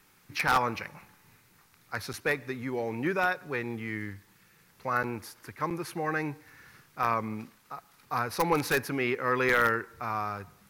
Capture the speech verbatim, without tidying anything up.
challenging. I suspect that you all knew that when you planned to come this morning. Um, uh, someone said to me earlier, uh,